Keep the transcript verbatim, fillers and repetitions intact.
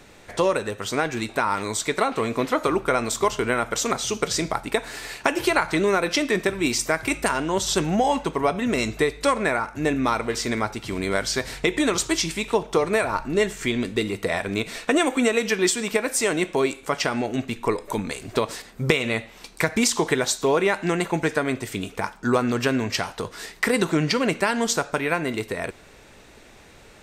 L'attore del personaggio di Thanos, che tra l'altro ho incontrato a Lucca l'anno scorso ed è una persona super simpatica, ha dichiarato in una recente intervista che Thanos molto probabilmente tornerà nel Marvel Cinematic Universe e più nello specifico tornerà nel film degli Eterni. Andiamo quindi a leggere le sue dichiarazioni e poi facciamo un piccolo commento. Bene. Capisco che la storia non è completamente finita, lo hanno già annunciato. Credo che un giovane Thanos apparirà negli Eterni.